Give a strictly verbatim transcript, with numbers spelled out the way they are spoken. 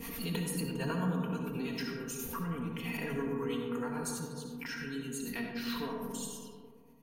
It is endowed with nature's spring, evergreen grasses, trees, and shrubs.